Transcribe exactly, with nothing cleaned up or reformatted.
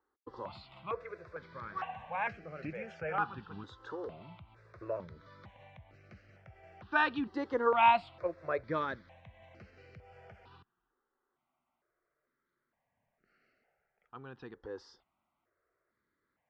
Close. Smokey with the French fries. Flash with the hundred. Did you say the dick was tall? Long. Fag you dick and harass. Oh my god. I'm gonna take a piss.